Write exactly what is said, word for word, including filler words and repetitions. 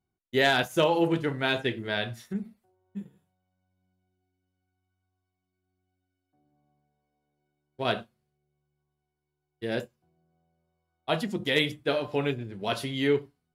Yeah, so overdramatic, man. What? Yes? Aren't you forgetting the opponent is watching you?